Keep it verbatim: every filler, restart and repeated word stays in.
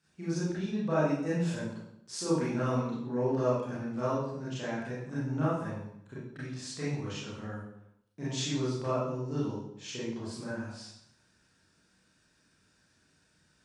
He was impeded by the infant, so benumbed, rolled up and enveloped in the jacket that nothing could be distinguished of her, and she was but a little shapeless mass.